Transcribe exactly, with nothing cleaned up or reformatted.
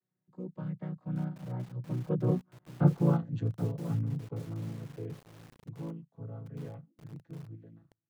ᱩᱱᱠᱩ ᱯᱟᱦᱴᱟ ᱠᱷᱚᱱᱟᱜ ᱨᱟᱡᱽ ᱦᱚᱯᱚᱱ ᱠᱚᱫᱚ ᱟᱠᱚᱣᱟᱜ ᱡᱚᱛᱚ ᱟᱹᱱ ᱯᱨᱚᱢᱟᱱ ᱟᱛᱮ ᱜᱚᱞ ᱠᱚᱨᱟᱣ ᱨᱮᱭᱟᱜ ᱨᱤᱠᱟᱹ ᱦᱩᱭ ᱞᱮᱱᱟ᱾